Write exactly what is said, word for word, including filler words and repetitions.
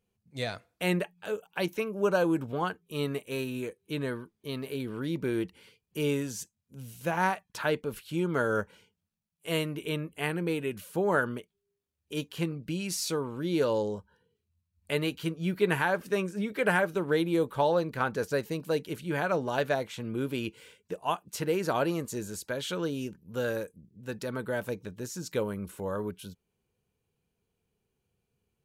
Yeah. And I think what I would want in a in a in a reboot is that type of humor, and in animated form it can be surreal, and it can you can have things you could have the radio call-in contest. I think like if you had a live action movie, the uh, today's audiences, especially the the demographic that this is going for, which is